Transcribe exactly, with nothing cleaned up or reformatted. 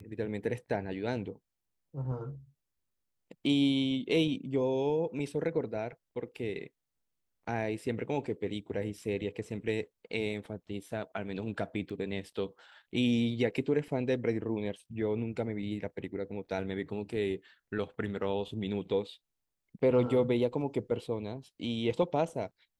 literalmente le están ayudando. Ajá. Y ey, yo me hizo recordar porque hay siempre como que películas y series que siempre eh, enfatiza al menos un capítulo en esto. Y ya que tú eres fan de Blade Runners, yo nunca me vi la película como tal, me vi como que los primeros minutos, pero yo Ajá. veía como que personas, y esto pasa,